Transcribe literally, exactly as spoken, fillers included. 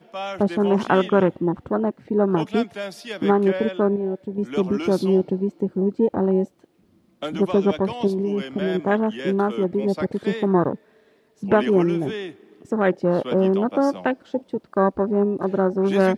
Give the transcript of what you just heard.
spasionych algorytmów. Członek Filomatic ma nie tylko nieoczywiste bicie od nieoczywistych ludzi, ale jest do tego powściągliwy w komentarzach i ma zjadliwe poczucie humoru. Zbawienny. Słuchajcie, no to tak szybciutko powiem od razu, że